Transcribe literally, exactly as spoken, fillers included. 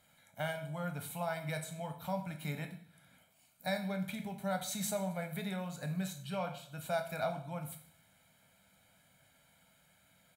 and where the flying gets more complicated, and when people perhaps see some of my videos and misjudge the fact that I would go and